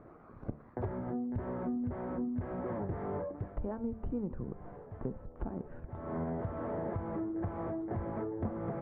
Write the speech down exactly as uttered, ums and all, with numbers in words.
Hermine Tinnitus, das pfeift.